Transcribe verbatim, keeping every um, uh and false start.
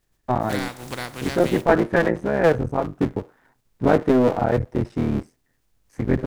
Ai, Brabo, brabo, eu já então, vi. tipo, a diferença é essa, sabe? Tipo, vai ter o- a R T X